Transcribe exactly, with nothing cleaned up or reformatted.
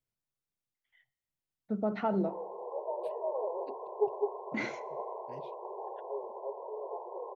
في فتح الله. ماشي.